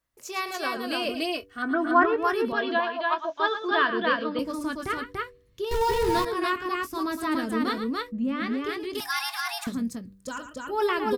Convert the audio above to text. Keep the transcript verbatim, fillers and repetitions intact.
च्यानलहरूले हाम्रो वरिपरि भइरहेको असल कुराहरू देखेको सट्टा केवल नकारात्मक समाचारहरूमा ध्यान केन्द्रित गरिरहन्छन्। जसको लाग्दो